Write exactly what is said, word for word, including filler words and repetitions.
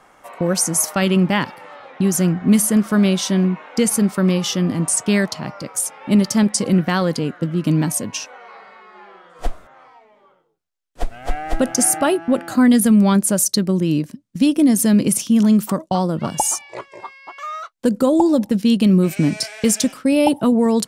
Force is fighting back, using misinformation, disinformation, and scare tactics in an attempt to invalidate the vegan message. But despite what carnism wants us to believe, veganism is healing for all of us. The goal of the vegan movement is to create a world